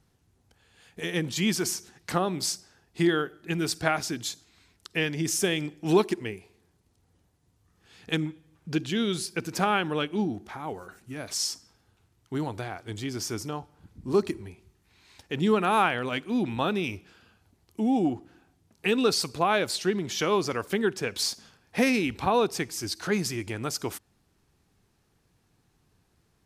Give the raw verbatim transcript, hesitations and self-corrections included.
And Jesus comes here in this passage and he's saying, look at me. And the Jews at the time were like, ooh, power, yes, we want that. And Jesus says, no, look at me. And you and I are like, ooh, money, ooh, endless supply of streaming shows at our fingertips. Hey, politics is crazy again, let's go.